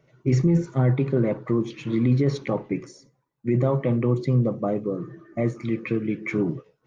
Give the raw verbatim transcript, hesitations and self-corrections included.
Smith's article approached religious topics without endorsing the Bible as literally true.